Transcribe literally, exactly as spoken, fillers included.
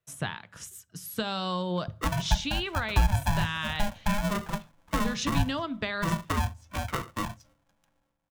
sex. So she writes that there should be no embarrassment.